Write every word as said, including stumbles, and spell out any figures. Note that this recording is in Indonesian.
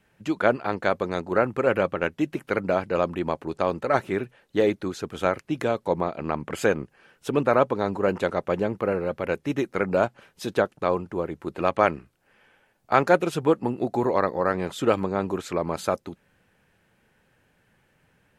menunjukkan angka pengangguran berada pada titik terendah dalam lima puluh tahun terakhir, yaitu sebesar tiga koma enam persen. Sementara pengangguran jangka panjang berada pada titik terendah sejak tahun dua ribu delapan. Angka tersebut mengukur orang-orang yang sudah menganggur selama satu